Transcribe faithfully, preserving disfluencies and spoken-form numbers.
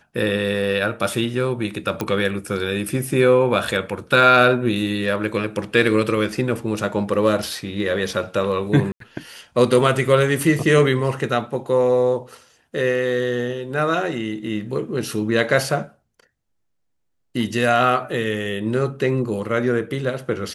Eh, al pasillo, vi que tampoco había luces del edificio, bajé al portal, vi, hablé con el portero y con otro vecino, fuimos a comprobar si había saltado algún automático al edificio, vimos que tampoco eh, nada y, y, bueno, pues subí a casa y ya eh, no tengo radio de pilas, pero